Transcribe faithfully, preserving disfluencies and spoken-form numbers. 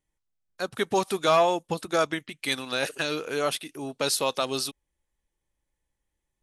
É porque Portugal, Portugal é bem pequeno, né? Eu, eu acho que o pessoal tava